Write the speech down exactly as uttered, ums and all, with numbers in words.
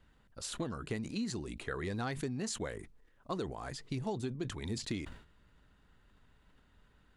A swimmer can easily carry a knife in this way. Otherwise, he holds it between his teeth.